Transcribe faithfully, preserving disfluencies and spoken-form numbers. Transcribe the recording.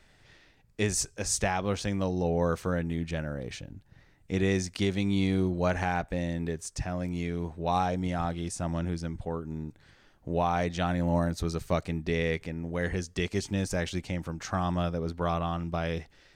is establishing the lore for a new generation. It is giving you what happened. It's telling you why Miyagi's someone who's important, why Johnny Lawrence was a fucking dick, and where his dickishness actually came from trauma that was brought on by